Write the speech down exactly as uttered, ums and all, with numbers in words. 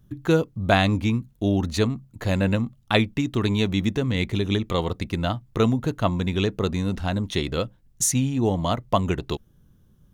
ക്ക് ബാങ്കിങ്, ഊർജ്ജം, ഖനനം, ഐടി തുടങ്ങിയ വിവിധ മേഖലകളിൽ പ്രവർത്തിക്കുന്ന പ്രമുഖ കമ്പനികളെ പ്രതിനിധാനം ചെയ്ത് സിഇഒമാർ പങ്കെടുത്തു.